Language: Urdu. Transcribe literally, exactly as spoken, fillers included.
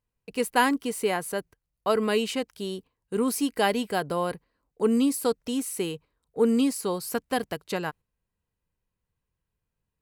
ازبکستان کی سیاست اور معیشت کی روسی کاری کا دور انیس سو تیس سے انیس سو ستہر تک چلا۔